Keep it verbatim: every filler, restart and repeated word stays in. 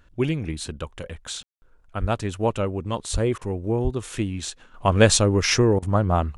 "Willingly," said Doctor X, "and that is what I would not say for a world of fees, unless I were sure of my man."